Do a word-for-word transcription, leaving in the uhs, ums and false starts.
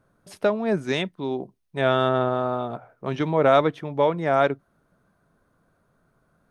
Vou citar um exemplo, ah, onde eu morava tinha um balneário